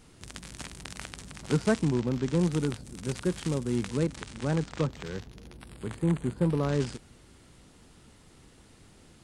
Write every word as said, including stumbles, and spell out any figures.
The second movement begins with a description of the great granite structure, which seems to symbolize